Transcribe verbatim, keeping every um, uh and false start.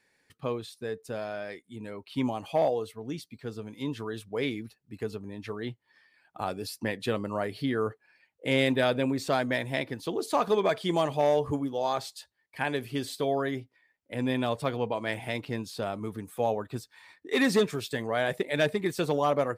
post that, uh, you know, Keemon Hall is released because of an injury, is waived because of an injury. Uh, this man, gentleman right here. And uh, then we signed Matt Hankins. So let's talk a little about Keemon Hall, who we lost, kind of his story. And then I'll talk a little about Matt Hankins uh, moving forward, because it is interesting, right? I think, and I think it says a lot about our